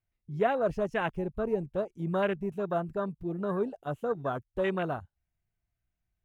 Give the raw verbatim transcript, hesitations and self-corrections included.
या वर्षाच्या अखेरपर्यंत इमारतीचं बांधकाम पूर्ण होईल असं वाटतंय मला.